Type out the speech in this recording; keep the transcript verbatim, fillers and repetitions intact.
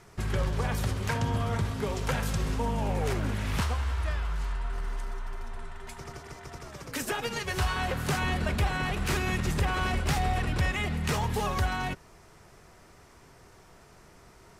Go west for more, go west for more. Cause I've been living life right like I could just die any minute, going for a ride.